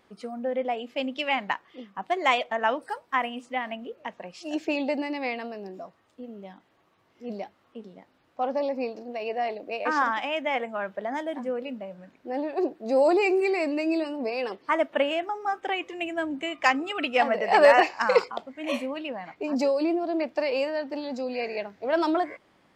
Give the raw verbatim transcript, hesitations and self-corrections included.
കൊണ്ട് ഒരു ലൈഫ് എനിക്ക് വേണ്ട. അപ്പൊ ലവ് കം അറേഞ്ച്ഡ് ആണെങ്കിൽ അത്ര ഇഷ്ടം. ഈ ഫീൽഡിൽ തന്നെ വേണമെന്നുണ്ടോ? ഇല്ല ഇല്ല ഇല്ല പുറത്തുള്ള ഫീൽഡിൽ ഏതായാലും ഏതായാലും കുഴപ്പമില്ല, നല്ലൊരു ജോലി ഉണ്ടായാൽ മതി. നല്ലൊരു ജോലിയെങ്കിലും എന്തെങ്കിലും ഒന്ന് വേണം. അല്ല, പ്രേമം മാത്രമായിട്ടുണ്ടെങ്കിൽ നമുക്ക് കഞ്ഞി പിടിക്കാൻ പറ്റത്തില്ല. അപ്പൊ പിന്നെ ജോലി വേണം. ഈ ജോലി എന്ന് പറയുമ്പോൾ എത്ര ഏത് തരത്തിലുള്ള ജോലി ആയിരിക്കണം? ഇവിടെ നമ്മള്